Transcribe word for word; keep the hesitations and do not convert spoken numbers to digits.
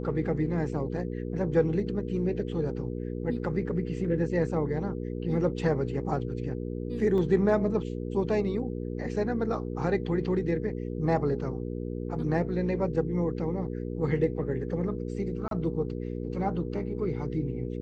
कभी कभी ना ऐसा होता है, मतलब जनरली तो मैं तीन बजे तक सो जाता हूँ, बट कभी कभी किसी वजह से ऐसा हो गया ना कि मतलब छह बज गया, पाँच बज गया, फिर उस दिन मैं मतलब सोता ही नहीं हूँ। ऐसा है ना, मतलब हर एक थोड़ी थोड़ी देर पे नैप लेता हूँ। अब नैप लेने के बाद जब भी मैं उठता हूँ ना, वो हेडेक पकड़ लेता है, मतलब सिर इतना दुख होता है, इतना दुखता है कि कोई हद ही नहीं है।